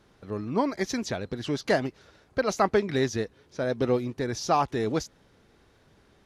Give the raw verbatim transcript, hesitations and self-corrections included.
non essenziale per i suoi schemi. Per la stampa inglese sarebbero interessate West